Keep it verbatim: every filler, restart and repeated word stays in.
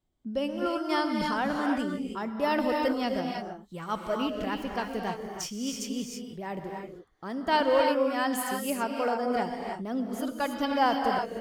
ಬೆಂಗಳೂರ್ನ್ಯಾಗ ಭಾಳ ಮಂದಿ ಅಡ್ಯಾಡ್ ಹೊತ್ತನ್ಯಾಗ ಯಾ ಪರಿ ಟ್ರಾಫಿಕ್ ಆಗ್ತದ, ಛೀ ಛೀ ಬ್ಯಾಡ್ದು. ಅಂತಾ ರೋಡಿನ್ ಮ್ಯಾಲ್ ಸಿಗಿ ಹಾಕ್ಕೊಳ್ಳೋದಂದ್ರ ನಂಗ್ ಉಸರ್ ಕಟ್ಟದಂಗ ಆಗ್ತದ.